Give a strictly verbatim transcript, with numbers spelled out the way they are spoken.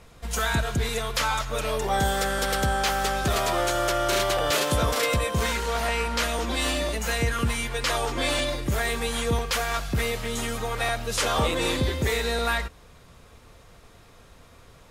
Try to be on top of the world, the world. So many people hating on me, and they don't even know me. Claiming you on top, pimping, you gon' have to show me. And if you're feeling like